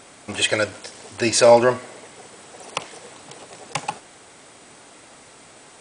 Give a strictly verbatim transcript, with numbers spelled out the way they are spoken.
I'm just going to desolder them.